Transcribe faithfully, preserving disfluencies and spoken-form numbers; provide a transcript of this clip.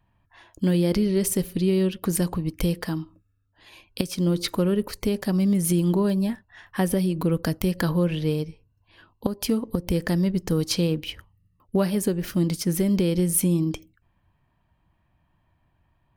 nooyaririra esefuriya ei orikuza kubiteekamu. Eki nookikora orikuteekamu emizingonya haza ahaiguru okateekaho orureere. Otyo oteekamu ebitookye ebyo. Waaheza obifundikize endeere ezindi.